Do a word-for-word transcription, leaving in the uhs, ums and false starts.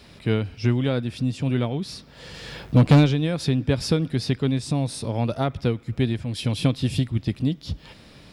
Que je vais vous lire la définition du Larousse. Donc un ingénieur, c'est une personne que ses connaissances rendent apte à occuper des fonctions scientifiques ou techniques.